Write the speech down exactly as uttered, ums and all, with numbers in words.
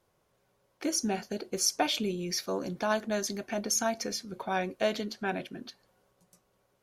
This method is especially useful in diagnosing appendicitis requiring urgent management.